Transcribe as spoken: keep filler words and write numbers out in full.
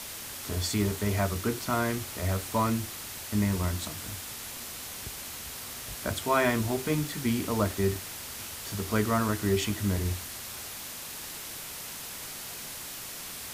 to see that they have a good time, they have fun, and they learn something. That's why I'm hoping to be elected to the Playground and Recreation Committee